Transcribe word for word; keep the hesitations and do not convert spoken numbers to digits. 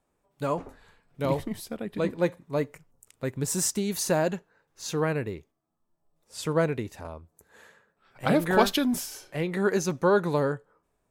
No, no. You said I didn't. Like, like, like, like Missus Steve said, serenity. Serenity, Tom. Anger, I have questions. Anger is a burglar